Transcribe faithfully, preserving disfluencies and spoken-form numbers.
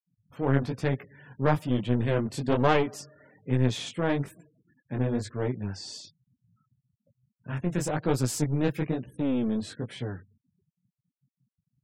for him to take refuge in him, to delight in his strength and in his greatness. And I think this echoes a significant theme in Scripture.